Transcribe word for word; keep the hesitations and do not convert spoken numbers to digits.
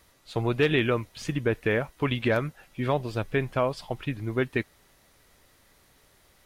Son modèle est l'homme célibataire, polygame, vivant dans un penthouse rempli de nouvelles technologies.